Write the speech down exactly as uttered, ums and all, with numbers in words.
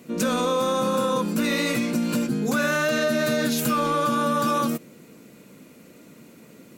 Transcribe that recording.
Don't be wishful.